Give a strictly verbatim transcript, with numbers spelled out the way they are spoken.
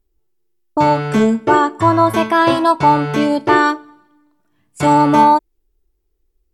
僕はこの世界のコンピューター。しょうも